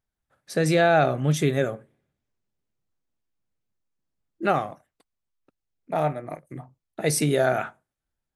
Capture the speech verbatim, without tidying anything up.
O sea, es ya mucho dinero. No, no, no, no, no. Ahí sí ya.